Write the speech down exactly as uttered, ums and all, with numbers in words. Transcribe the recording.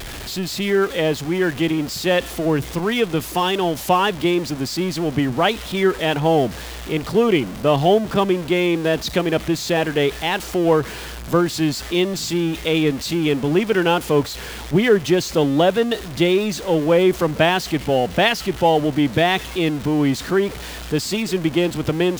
This is here as we are getting set for three of the final five games of the season. Will be right here at home, including the homecoming game that's coming up this Saturday at four versus N C A and T. And believe it or not, folks, we are just eleven days away from basketball. Basketball will be back in Buies Creek. The season begins with the men's